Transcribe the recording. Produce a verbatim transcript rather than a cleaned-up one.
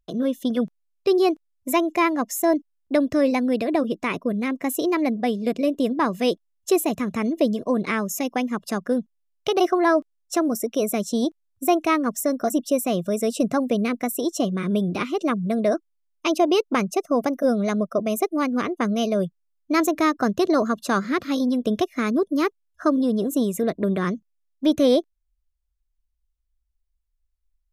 nuôi Phi Nhung. Tuy nhiên, danh ca Ngọc Sơn, đồng thời là người đỡ đầu hiện tại của nam ca sĩ năm lần bảy lượt lên tiếng bảo vệ, chia sẻ thẳng thắn về những ồn ào xoay quanh học trò cưng. Cách đây không lâu, trong một sự kiện giải trí, danh ca Ngọc Sơn có dịp chia sẻ với giới truyền thông về nam ca sĩ trẻ mà mình đã hết lòng nâng đỡ. Anh cho biết bản chất Hồ Văn Cường là một cậu bé rất ngoan ngoãn và nghe lời. Nam danh ca còn tiết lộ học trò hát hay nhưng tính cách khá nhút nhát, không như những gì dư luận đồn đoán. Vì thế,